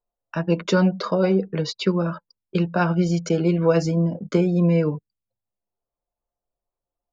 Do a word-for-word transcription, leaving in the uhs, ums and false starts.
Avec John Troy le steward, il part visiter l'île voisine d'Eimeo.